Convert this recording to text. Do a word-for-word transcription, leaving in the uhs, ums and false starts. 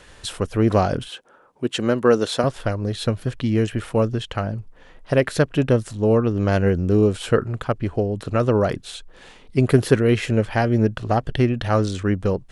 for three lives, which a member of the South family some fifty years before this time had accepted of the lord of the manor in lieu of certain copyholds and other rights, in consideration of having the dilapidated houses rebuilt